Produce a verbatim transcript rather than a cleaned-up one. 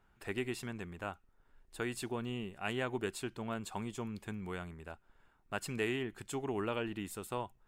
댁에 계시면 됩니다. 저희 직원이 아이하고 며칠 동안 정이 좀 든 모양입니다. 마침 내일 그쪽으로 올라갈 일이 있어서